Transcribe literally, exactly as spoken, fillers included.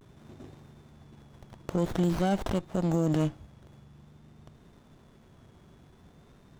послезавтра погода